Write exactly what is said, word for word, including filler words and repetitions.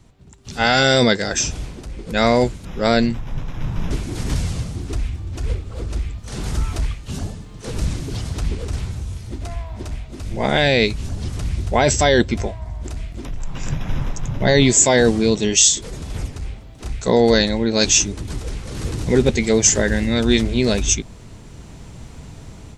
Oh my gosh. No, run. Why? Why fire people? Why are you fire wielders? Go away, nobody likes you. What about the Ghost Rider and the only reason he likes you?